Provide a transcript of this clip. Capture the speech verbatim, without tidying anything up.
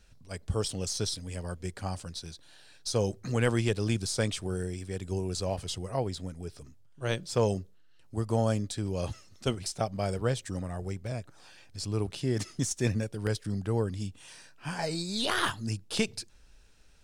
like personal assistant. We have our big conferences. So whenever he had to leave the sanctuary, if he had to go to his office, or what, I always went with him. Right. So we're going to, uh, we stopped by the restroom on our way back. This little kid is standing at the restroom door, and he, hi-ya, and he kicked